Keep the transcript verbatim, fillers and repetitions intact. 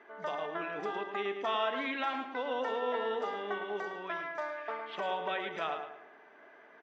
বাউল হতে পারিলাম কই, সবাই ডাক